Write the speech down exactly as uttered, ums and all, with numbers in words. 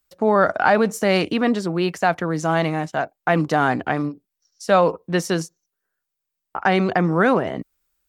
for, I would say, even just weeks after resigning, I thought, I'm done. I'm so, this is, I'm, I'm ruined.